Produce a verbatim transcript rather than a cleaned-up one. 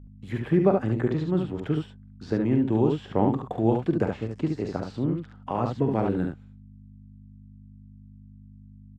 یُتھُے بہٕ انہِ گٔٹِس منٛز ووٚتھُس زٔمیٖن دوز سرٛونٛگ خوف تہٕ دہشت کِس احساسس منٛز آس بہٕ ولنہٕ